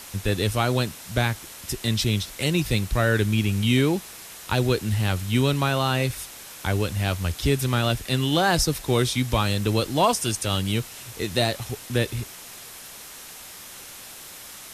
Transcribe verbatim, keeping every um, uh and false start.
that if I went back to, and changed anything prior to meeting you, I wouldn't have you in my life. I wouldn't have my kids in my life, unless, of course, you buy into what Lost is telling you, that that